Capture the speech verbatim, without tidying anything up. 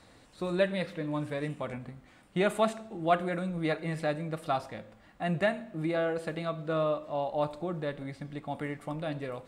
So let me explain one very important thing. Here first what we are doing, we are initializing the Flask app, and then we are setting up the uh, auth code that we simply copied it from the Nginx.